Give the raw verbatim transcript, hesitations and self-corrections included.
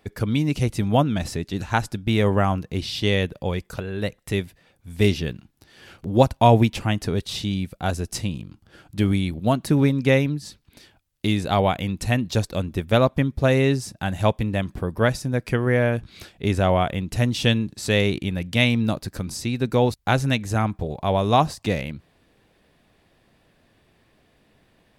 communicating one message, it has to be around a shared or a collective vision. What are we trying to achieve as a team? Do we want to win games? Is our intent just on developing players and helping them progress in their career? Is our intention, say, in a game not to concede the goals? As an example, our last game,